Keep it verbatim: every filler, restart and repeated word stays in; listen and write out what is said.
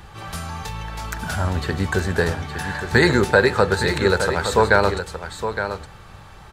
Úgyhogy itt az ideje. Végül pedig hadd beszéljük életszavás szolgálat.